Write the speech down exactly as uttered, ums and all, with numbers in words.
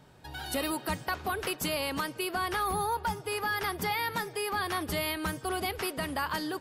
చెరువు కట్ట పొంటి చే మంతివానం బంతివానం చే మంతివానం చే మంతులు దెంపి దండ అల్లు